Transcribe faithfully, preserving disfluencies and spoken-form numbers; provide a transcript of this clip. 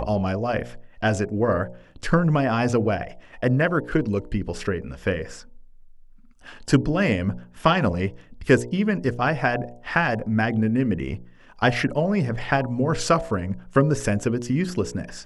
all my life, as it were, turned my eyes away and never could look people straight in the face. To blame, finally, because even if I had had magnanimity, I should only have had more suffering from the sense of its uselessness.